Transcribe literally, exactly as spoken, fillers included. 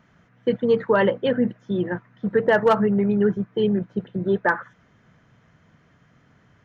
C'est une étoile éruptive qui peut avoir une luminosité multipliée par